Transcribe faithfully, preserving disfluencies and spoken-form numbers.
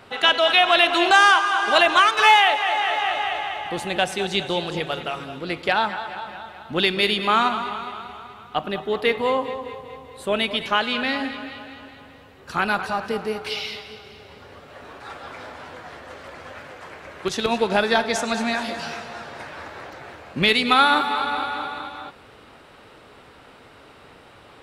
का दोगे? बोले दूंगा। बोले मांग ले। तो उसने कहा शिव जी दो मुझे वरदान। बोले क्या? बोले मेरी माँ अपने पोते को सोने की थाली में खाना खाते देखे। कुछ लोगों को घर जाके समझ में आएगा। मेरी माँ